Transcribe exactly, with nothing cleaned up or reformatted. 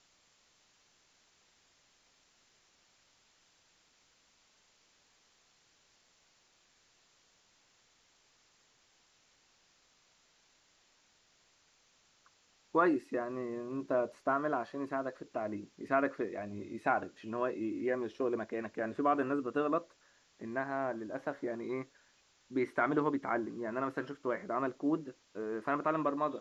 كويس، يعني انت تستعمل عشان يساعدك في التعليم، يساعدك في، يعني يساعدك، مش ان هو ي- يعمل الشغل مكانك. يعني في بعض الناس بتغلط انها للاسف يعني ايه، بيستعمله وهو بيتعلم. يعني انا مثلا شفت واحد عمل كود، آه، فانا بتعلم برمجه،